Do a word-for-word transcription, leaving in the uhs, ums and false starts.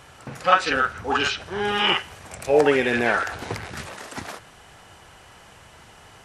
punching her, we're just mm, holding it in there.